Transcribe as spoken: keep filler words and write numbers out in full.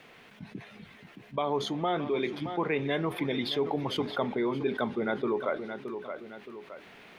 Bajo su mando, el equipo renano finalizó como subcampeón del campeonato local.